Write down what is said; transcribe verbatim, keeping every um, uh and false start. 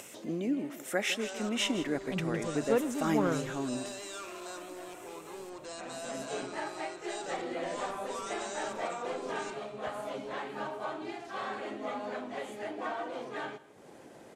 New, freshly commissioned repertory with a finely honed.